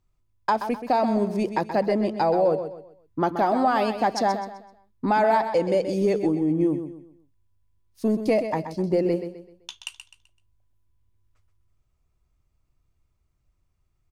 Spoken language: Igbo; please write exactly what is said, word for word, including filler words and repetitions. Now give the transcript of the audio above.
Africa Movie Academy Award maka nwaanyị kacha mara eme ihe onyonyo, Funke Akindele.